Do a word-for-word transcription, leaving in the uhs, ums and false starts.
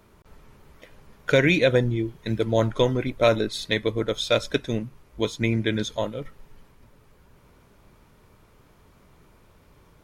Currie Avenue in the Montgomery Palace neighborhood of Saskatoon was named in his honor.